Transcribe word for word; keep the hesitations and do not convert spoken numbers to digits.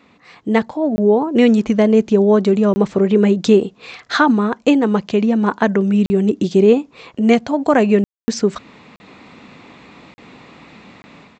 na koguo nĩ ũnyitithanĩtie wonjoria wa mabũrũri maingĩ. Hama ĩna makĩria ma andũ mirioni igĩrĩ na ĩtongoragio nĩ Yusuf